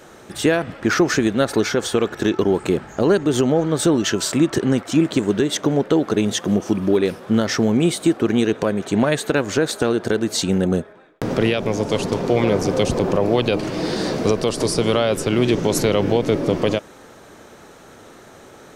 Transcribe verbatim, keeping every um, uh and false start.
Я, пішовши від нас лише в сорок три роки, але безумовно залишив слід не тільки в одеському та українському футболі. В нашому місті турніри пам'яті майстра вже стали традиційними. Приятно за те, що пам'ятають, за те, що проводять, за те, що збираються люди після роботи, то понятно.